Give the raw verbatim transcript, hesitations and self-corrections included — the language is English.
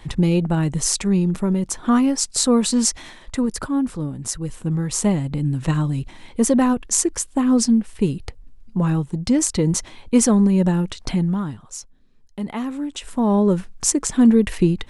made by the stream from its highest sources to its confluence with the Merced in the valley is about six thousand feet, while the distance is only about ten miles. An average fall of six hundred feet